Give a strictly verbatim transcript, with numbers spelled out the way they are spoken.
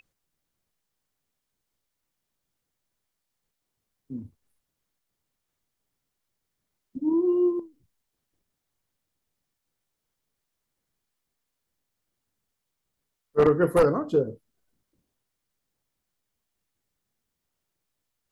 Mm. ¿Pero qué fue de noche?